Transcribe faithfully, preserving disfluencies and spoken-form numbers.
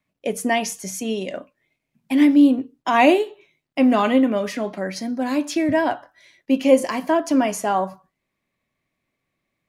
It's nice to see you. And I mean, I am not an emotional person, but I teared up because I thought to myself,